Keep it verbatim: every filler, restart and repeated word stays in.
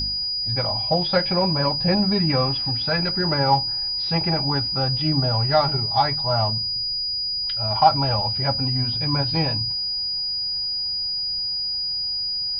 He's got a whole section on mail, ten videos from setting up your mail, syncing it with uh, Gmail, Yahoo, iCloud, uh, Hotmail, if you happen to use M S N.